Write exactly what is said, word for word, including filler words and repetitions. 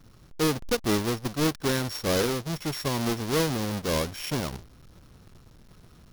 Old Pipper was the great-grandsire of Mister Saunders' well-known dog, Shem.